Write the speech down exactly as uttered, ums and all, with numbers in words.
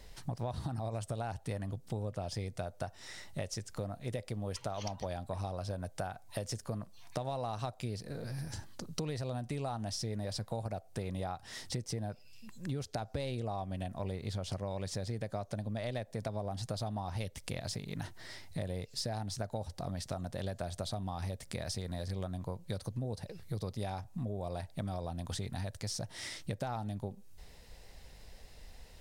Mutta vauvanhoidosta lähtien niin kun puhutaan siitä, että et sit kun itsekin muistaa oman pojan kohdalla sen, että et sit kun tavallaan haki, tuli sellainen tilanne siinä, jossa kohdattiin ja sitten siinä just tämä peilaaminen oli isossa roolissa ja siitä kautta niin kun me elettiin tavallaan sitä samaa hetkeä siinä. Eli sehän sitä kohtaamista on, että eletään sitä samaa hetkeä siinä ja silloin niin kun jotkut muut jutut jää muualle ja me ollaan niin kun siinä hetkessä. Ja tämä on niin kun